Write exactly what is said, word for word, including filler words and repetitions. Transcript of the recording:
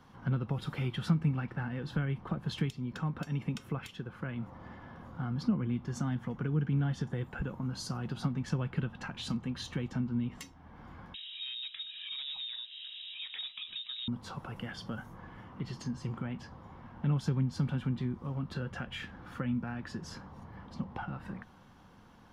another bottle cage or something like that. It was very quite frustrating. You can't put anything flush to the frame. Um, it's not really a design flaw, but it would have been nice if they had put it on the side of something so I could have attached something straight underneath. On the top, I guess, but it just didn't seem great. And also when sometimes when do I want to attach frame bags, it's it's not perfect.